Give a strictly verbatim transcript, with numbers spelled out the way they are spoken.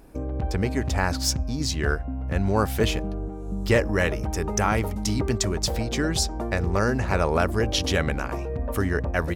to make your tasks easier and more efficient. Get ready to dive deep into its features and learn how to leverage Gemini for your everyday